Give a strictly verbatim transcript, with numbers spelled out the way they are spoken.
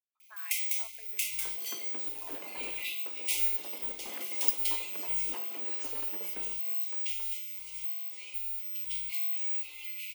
สายให้เราไปดื่มอะอ๋อ